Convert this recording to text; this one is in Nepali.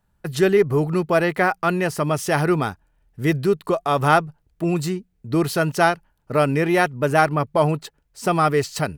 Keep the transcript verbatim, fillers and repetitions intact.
राज्यले भोग्नुपरेका अन्य समस्याहरूमा विद्युतको अभाव, पुँजी, दूरसञ्चार र निर्यात बजारमा पहुँच समावेश छन्।